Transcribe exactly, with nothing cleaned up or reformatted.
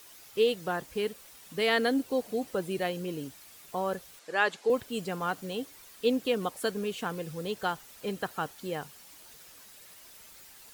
ایک بار پھر دیانند کو خوب پذیرائی ملی اور راجکوٹ کی جماعت نے ان کے مقصد میں شامل ہونے کا انتخاب کیا۔